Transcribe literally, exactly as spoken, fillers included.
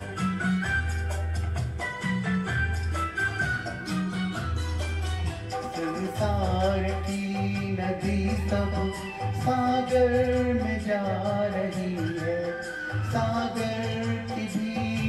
संसार की नदी सब सागर में जा रही है, सागर की भी